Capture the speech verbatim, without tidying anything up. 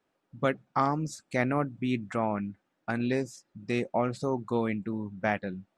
But arms cannot be drawn unless they also go into battle.